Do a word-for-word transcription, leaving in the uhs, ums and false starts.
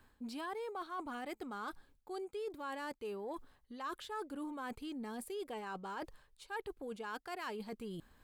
જ્યારે મહાભારતમાં કુંતી દ્વારા તેઓ લાક્ષાગૃહમાંથી નાસી ગયા બાદ છઠ પૂજા કરાઈ હતી.